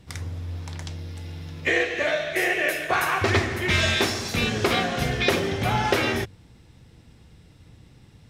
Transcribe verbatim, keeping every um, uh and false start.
Is there anybody?